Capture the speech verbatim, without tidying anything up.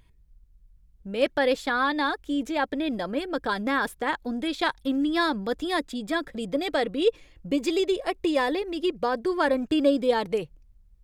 में परेशान आं की जे अपने नमें मकानै आस्तै उं'दे शा इन्नियां मतियां चीजां खरीदने पर बी बिजली दी हट्टी आह्‌ले मिगी बाद्धू वारंटी नेईं देआ 'रदे।